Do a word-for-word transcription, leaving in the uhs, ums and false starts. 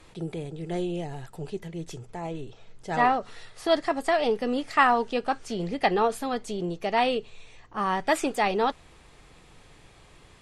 ดินแดนอยู่ในคงเขตทะเลจีนใต้เจ้าเจ้าส่วนข้าพเจ้าเองก็มีข่าวเกี่ยวกับจีนคือกันเนาะซึ่งว่าจีนนี่ก็ได้อ่าตัดสินใจเนาะ